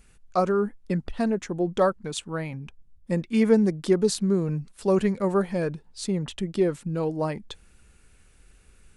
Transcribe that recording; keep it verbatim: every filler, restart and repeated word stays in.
Utter, impenetrable darkness reigned, and even the gibbous moon floating overhead seemed to give no light.